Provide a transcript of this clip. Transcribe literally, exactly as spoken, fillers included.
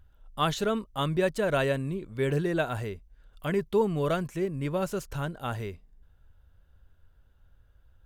आश्रम आंब्याच्या रायांनी वेढलेला आहे आणि तो मोरांचे निवासस्थान आहे.